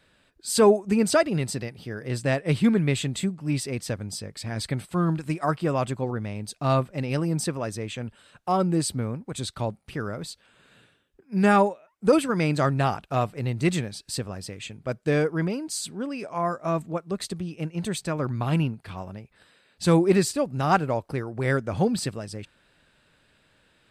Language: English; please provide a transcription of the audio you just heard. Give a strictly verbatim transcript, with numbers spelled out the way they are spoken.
So the inciting incident here is that a human mission to Gliese eight seven six has confirmed the archaeological remains of an alien civilization on this moon, which is called Pyros. Now, those remains are not of an indigenous civilization, but the remains really are of what looks to be an interstellar mining colony. So it is still not at all clear where the home civilization